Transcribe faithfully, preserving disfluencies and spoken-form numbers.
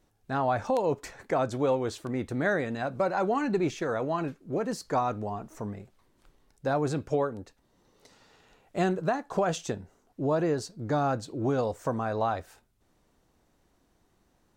Now, I hoped God's will was for me to marry Annette, but I wanted to be sure. I wanted, what does God want for me? That was important. And that question, what is God's will for my life?